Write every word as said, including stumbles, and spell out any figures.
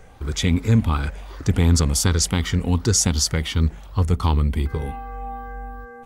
The Qing Empire depends on the satisfaction or dissatisfaction of the common people.